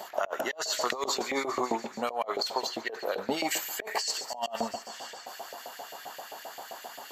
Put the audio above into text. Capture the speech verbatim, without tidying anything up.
Uh, yes, for those of you who know I was supposed to get a knee fixed on